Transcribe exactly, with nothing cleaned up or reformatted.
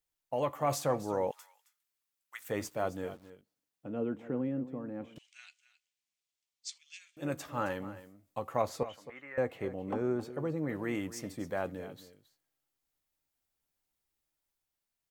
All across our world, we face bad news. Another trillion to our national. So we live in a time across social media, cable news, everything we read seems to be bad news.